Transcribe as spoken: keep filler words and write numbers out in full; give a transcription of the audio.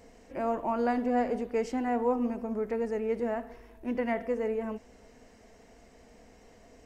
और ऑनलाइन जो है एजुकेशन है वो हमें कंप्यूटर के ज़रिए जो है इंटरनेट के ज़रिए हम